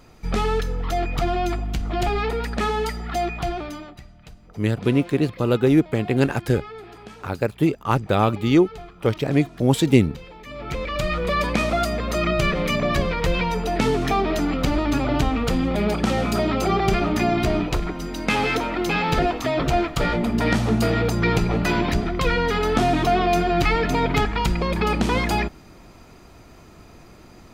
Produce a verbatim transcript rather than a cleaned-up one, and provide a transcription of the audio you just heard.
مہربٲنی کٔرتھ بہٕ لگٲوِو پینٹنگن اتھٕ۔ اگر تُہۍ اتھ داغ دِیو، تۄہہ چھِ امِکۍ پونسہٕ دِنۍ۔